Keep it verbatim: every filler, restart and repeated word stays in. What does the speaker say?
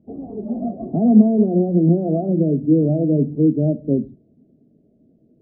I don't mind not having hair. A lot of guys do. A lot of guys freak out, start